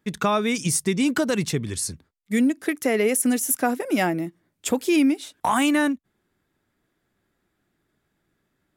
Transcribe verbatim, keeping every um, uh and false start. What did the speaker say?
Kahveyi istediğin kadar içebilirsin. Günlük kırk T L'ye sınırsız kahve mi yani? Çok iyiymiş. Aynen.